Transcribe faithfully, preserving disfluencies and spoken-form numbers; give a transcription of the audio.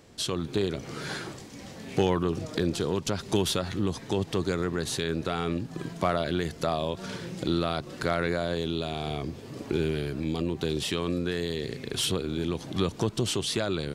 Soltera, por, entre otras cosas, los costos que representan para el Estado, la carga de la eh, manutención de, de, los, de los costos sociales.